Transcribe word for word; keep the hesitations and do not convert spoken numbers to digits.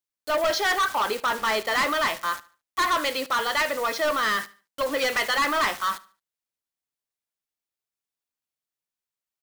แล้ววอเชอร์ถ้าขอรีฟันไปจะได้เมื่อไหร่คะถ้าทำเป็นรีฟันแล้วได้เป็นวอเชอร์มาลงทะเบียนไปจะได้เมื่อไหร่คะ